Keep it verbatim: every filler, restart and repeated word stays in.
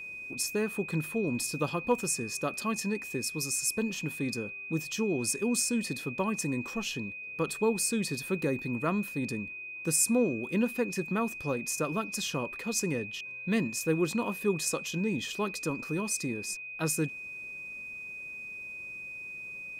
therefore conformed to the hypothesis that Titanichthys was a suspension feeder, with jaws ill-suited for biting and crushing, but well-suited for gaping ram feeding. The small, ineffective mouthplates that lacked a sharp cutting edge meant they would not have filled such a niche like Dunkleosteus, as the